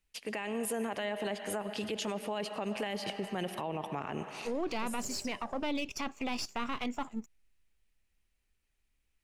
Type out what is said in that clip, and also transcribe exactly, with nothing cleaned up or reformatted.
gegangen sind, hat er ja vielleicht gesagt, okay, geht schon mal vor, ich komme gleich, ich rufe meine Frau nochmal an. Oder, das was ich mir auch überlegt habe, vielleicht war er einfach im